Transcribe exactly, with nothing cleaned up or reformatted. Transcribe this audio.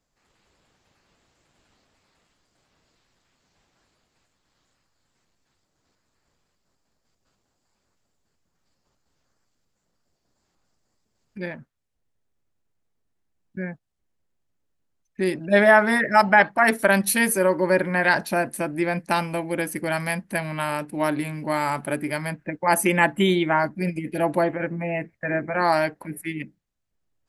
Sì, sì. Sì, deve avere, vabbè, poi il francese lo governerà, cioè sta diventando pure sicuramente una tua lingua praticamente quasi nativa, quindi te lo puoi permettere, però è così.